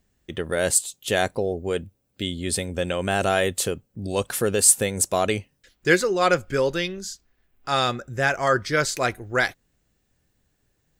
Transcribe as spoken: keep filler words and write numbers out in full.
to rest, Jackal would be using the Nomad Eye to look for this thing's body. There's a lot of buildings um, that are just like wrecked.